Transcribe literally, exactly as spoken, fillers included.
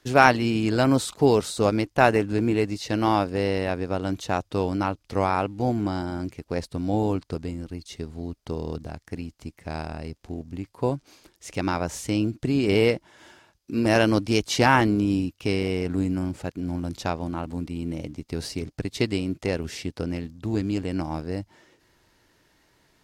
Svali l'anno scorso, a metà del duemiladiciannove, aveva lanciato un altro album, anche questo molto ben ricevuto da critica e pubblico, si chiamava Sempre, e erano dieci anni che lui non, fa, non lanciava un album di inediti, ossia il precedente era uscito nel duemilanove.